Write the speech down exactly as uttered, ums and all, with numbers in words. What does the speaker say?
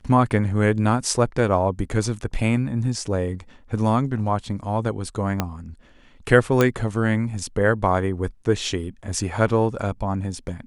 Tmokin, who had not slept at all because of the pain in his leg, had long been watching all that was going on, carefully covering his bare body with the sheet as he huddled up on his bench.